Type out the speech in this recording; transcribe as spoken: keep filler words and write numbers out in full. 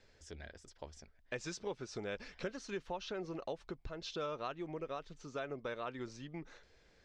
Es ist professionell. Es ist professionell. Könntest du dir vorstellen, so ein aufgepanschter Radiomoderator zu sein und bei Radio sieben